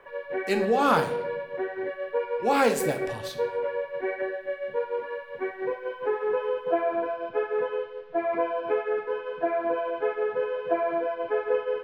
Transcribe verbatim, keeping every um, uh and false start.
And why? Why is that possible?